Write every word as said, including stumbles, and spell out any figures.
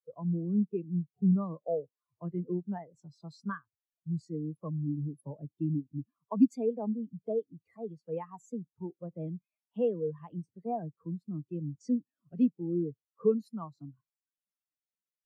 og moden gennem hundrede år, og den åbner altså så snart museet får mulighed for at genåbne. Og vi talte om det i dag i Kreds, hvor jeg har set på, hvordan havet har inspireret kunstnere gennem tid, og det er både kunstnere, som